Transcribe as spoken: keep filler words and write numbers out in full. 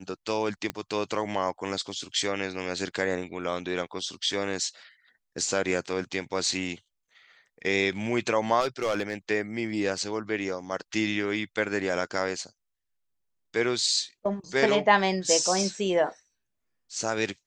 ando todo el tiempo todo traumado con las construcciones, no me acercaría a ningún lado donde hubieran construcciones, estaría todo el tiempo así eh, muy traumado y probablemente mi vida se volvería un martirio y perdería la cabeza. Pero, s- pero Completamente, s- coincido. saber